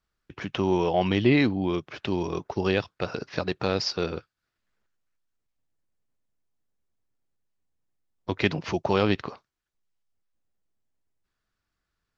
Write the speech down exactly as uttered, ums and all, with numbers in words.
Plutôt en mêlée ou euh, plutôt euh, courir, pa- faire des passes euh, Ok, donc faut courir vite, quoi.